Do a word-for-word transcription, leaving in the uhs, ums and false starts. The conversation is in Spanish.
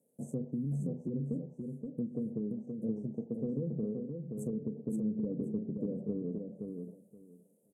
Si aquí mismo siento, entonces es un poco sobre eso, sobre que se me crea de que te